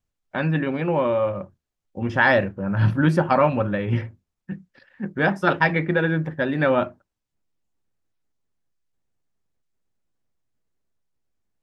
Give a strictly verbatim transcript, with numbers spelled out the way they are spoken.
انزل يومين و... ومش عارف انا فلوسي حرام ولا ايه. بيحصل حاجه كده لازم تخلينا وقت.